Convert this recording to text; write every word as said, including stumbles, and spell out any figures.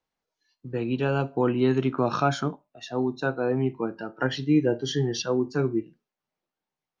Begirada poliedrikoa jaso, ezagutza akademikoa eta praxitik datozen ezagutzak bildu.